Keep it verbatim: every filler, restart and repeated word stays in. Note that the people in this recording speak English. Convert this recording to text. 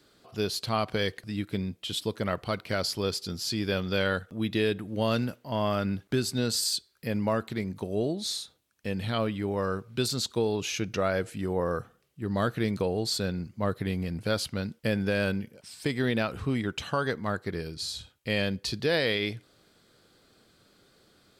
this topic. You can just look in our podcast list and see them there. We did one on business and marketing goals and how your business goals should drive your your marketing goals and marketing investment, and then figuring out who your target market is. And today,